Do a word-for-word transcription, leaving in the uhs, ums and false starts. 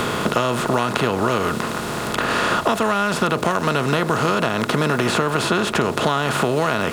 of Rock Hill Road. Authorize the Department of Neighborhood and Community Services to apply for and